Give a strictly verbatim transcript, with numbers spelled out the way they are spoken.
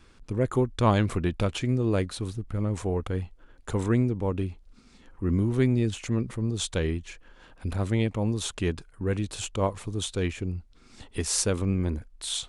The record time for detaching the legs of the pianoforte, covering the body, removing the instrument from the stage, and having it on the skid ready to start for the station is seven minutes.